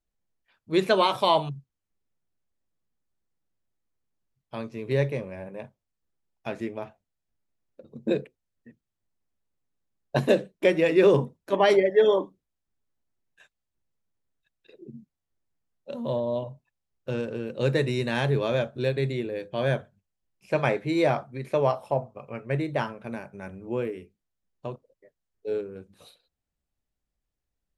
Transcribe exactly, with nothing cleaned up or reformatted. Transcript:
วิศวะคอมเอาจริงๆพี่ก็เก่งเหมือนกันนะเนี่ยเอาจริงปะก็เยอะอยู่ก็ไม่เยอะอยู่อ๋อเออเออเออแต่ดีนะถือว่าแบบเลือกได้ดีเลยเพราะแบบสมัยพี่อะวิศวะคอมอะมันไม่ได้ดังขนาดนั้นเว้ยเขาเออ